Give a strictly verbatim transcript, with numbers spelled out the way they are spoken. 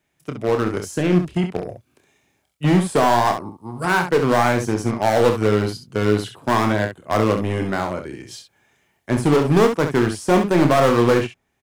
the border, the same people, you saw rapid rises in all of those those chronic autoimmune maladies. And so it looked like there was something about our relationship